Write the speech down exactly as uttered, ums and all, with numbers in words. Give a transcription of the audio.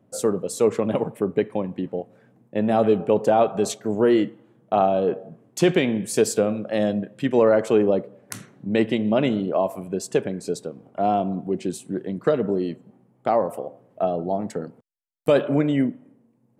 sort of a social network for Bitcoin people. And now they've built out this great uh, tipping system, and people are actually like making money off of this tipping system, um, which is incredibly powerful uh, long term. But when you